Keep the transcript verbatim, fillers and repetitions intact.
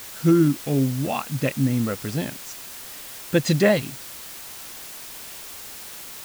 who or what that name represents. But today,